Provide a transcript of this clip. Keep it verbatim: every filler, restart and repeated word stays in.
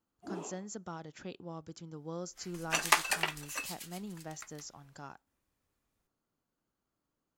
Concerns about a trade war between the world's two largest economies kept many investors on guard.